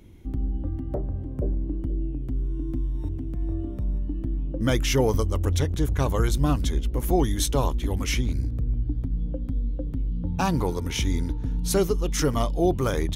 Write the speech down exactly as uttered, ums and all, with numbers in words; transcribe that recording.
Make sure that the protective cover is mounted before you start your machine. Angle the machine so that the trimmer or blade